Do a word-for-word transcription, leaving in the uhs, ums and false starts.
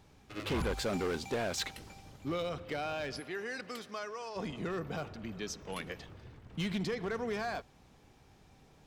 Kavek's under his desk. Look, guys, if you're here to boost my role, you're about to be disappointed. You can take whatever we have.